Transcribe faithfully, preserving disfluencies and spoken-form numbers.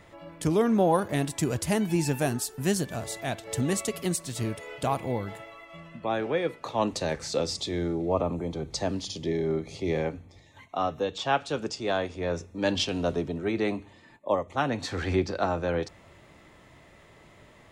To learn more and to attend these events, visit us at Thomistic Institute dot org. By way of context as to what I'm going to attempt to do here, uh, the chapter of the T I here mentioned that they've been reading or are planning to read uh, Veritatis.